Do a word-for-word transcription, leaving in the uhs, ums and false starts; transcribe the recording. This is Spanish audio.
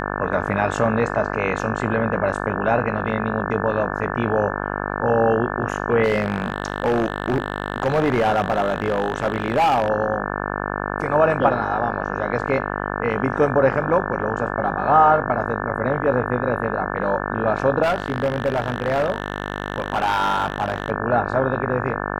porque al final son de estas que son simplemente para especular, que no tienen ningún tipo de objetivo o, o, eh, o ¿cómo diría la palabra, tío? Usabilidad, o que no valen para nada, vamos. O sea, que es que eh, Bitcoin, por ejemplo, pues lo usas para pagar, para hacer transferencias, etcétera, etcétera, pero las otras simplemente las han creado pues para, para especular, ¿sabes lo que quiero decir?